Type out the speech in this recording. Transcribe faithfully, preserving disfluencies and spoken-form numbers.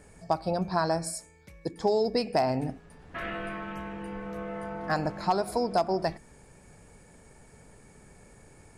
Buckingham Palace, the tall Big Ben, and the colourful double-decker